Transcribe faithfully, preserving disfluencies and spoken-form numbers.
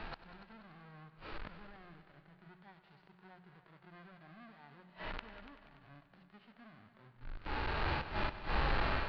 stipulate da Procuratori mondiale che la votano implicitamente.